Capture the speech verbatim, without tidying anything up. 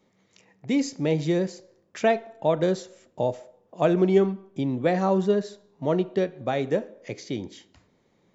These measures track orders of aluminium in warehouses monitored by the exchange